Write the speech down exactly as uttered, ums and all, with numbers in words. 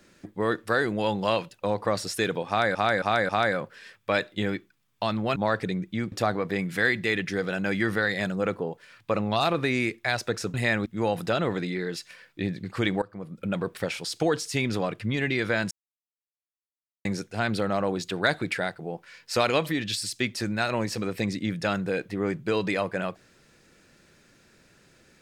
We're very well loved all across the state of Ohio, Ohio, Ohio, Ohio. But, you know, on one marketing, you talk about being very data driven. I know you're very analytical, but a lot of the aspects of hand you all have done over the years, including working with a number of professional sports teams, a lot of community events, things at times are not always directly trackable. So I'd love for you to just to speak to not only some of the things that you've done to, to really build the Elk and Elk